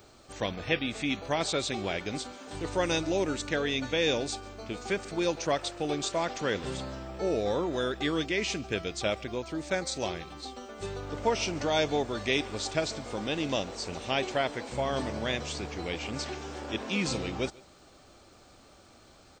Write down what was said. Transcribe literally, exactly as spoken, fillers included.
From heavy feed processing wagons to front-end loaders carrying bales to fifth-wheel trucks pulling stock trailers, or where irrigation pivots have to go through fence lines. The push and drive over gate was tested for many months in high-traffic farm and ranch situations. It easily withstood